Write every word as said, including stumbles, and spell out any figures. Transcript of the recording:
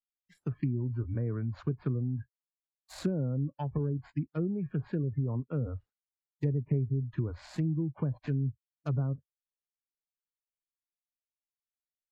the fields of Meyrin, Switzerland, CERN operates the only facility on Earth dedicated to a single question about